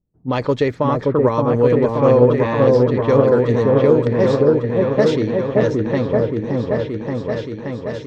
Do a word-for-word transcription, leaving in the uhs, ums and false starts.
Michael J. Fox Michael for J. Robin, William Dafoe as the Joker, and then Joe Pesci as the Penguin.